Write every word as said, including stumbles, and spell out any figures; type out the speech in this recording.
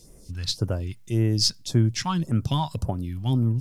this today is to try and impart upon you one